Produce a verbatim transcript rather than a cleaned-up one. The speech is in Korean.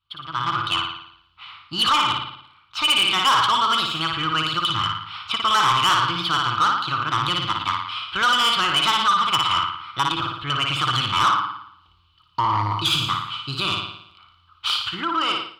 좀 더 만나볼게요. 이화영님, 책을 읽다가 좋은 부분이 있으면 블로그에 기록해놔요. 책뿐만 아니라 뭐든지 좋았던 건 기록으로 남겨둔답니다. 블로그는 저의 외장형 하드 같아요. 람디도 블로그에 글 써본 적 있나요? 어, 있습니다. 이게 블로그에